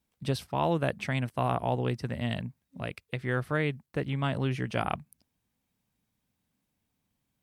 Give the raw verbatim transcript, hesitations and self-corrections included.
just follow that train of thought all the way to the end. Like, if you're afraid that you might lose your job,